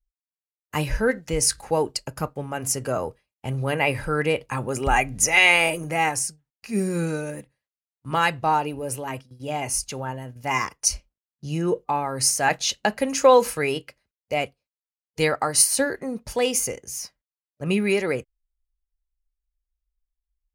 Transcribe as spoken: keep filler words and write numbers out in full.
I heard this quote a couple months ago, and when I heard it, I was like, dang, that's good. My body was like, yes, Joanna, that. You are such a control freak that there are certain places. Let me reiterate.